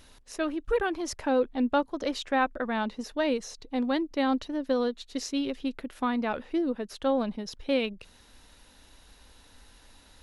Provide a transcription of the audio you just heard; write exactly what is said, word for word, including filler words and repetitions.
So he put on his coat and buckled a strap around his waist, and went down to the village to see if he could find out who had stolen his pig.